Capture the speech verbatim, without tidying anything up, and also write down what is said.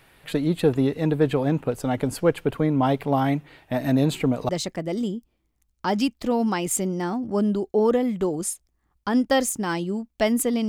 Actually, each of the individual inputs, and I can switch between mic line and, and instrument line. ದಶಕದಲ್ಲಿ ಅಜಿಥ್ರೊಮೈಸಿನ್ನ ಒಂದು oral dose ಅಂತರ್ಸ್ನಾಯು penicillin